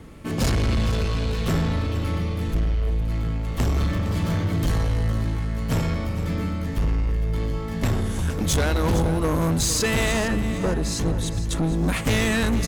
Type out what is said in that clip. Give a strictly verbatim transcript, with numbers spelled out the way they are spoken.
I'm trying to hold on to sand, but it slips between my hands.